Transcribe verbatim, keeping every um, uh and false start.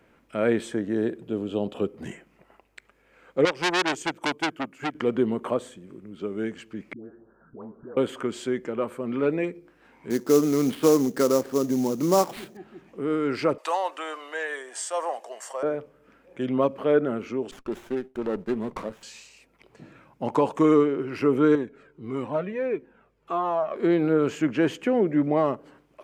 à essayer de vous entretenir. Alors, je vais laisser de côté tout de suite la démocratie. Vous nous avez expliqué ce que c'est qu'à la fin de l'année. Et comme nous ne sommes qu'à la fin du mois de mars, euh, j'attends de mes savants confrères qu'ils m'apprennent un jour ce que c'est que la démocratie. Encore que je vais me rallier à une suggestion, ou du moins